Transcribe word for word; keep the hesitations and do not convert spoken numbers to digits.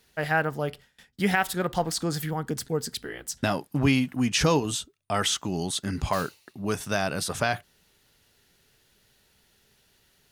I had of like, you have to go to public schools if you want good sports experience. Now, we we chose our schools in part with that as a fact.